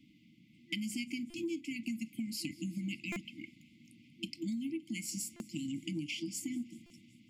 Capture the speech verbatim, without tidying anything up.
And as I continue dragging the cursor over my artwork, it only replaces the color initially sampled.